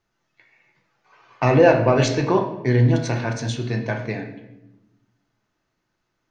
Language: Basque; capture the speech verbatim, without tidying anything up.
Aleak babesteko ereinotza jartzen zuten tartean.